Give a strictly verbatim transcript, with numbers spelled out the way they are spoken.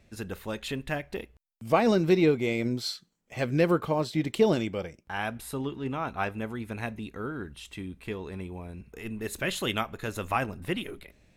is a deflection tactic. Violent video games have never caused you to kill anybody. Absolutely not. I've never even had the urge to kill anyone, and especially not because of violent video games.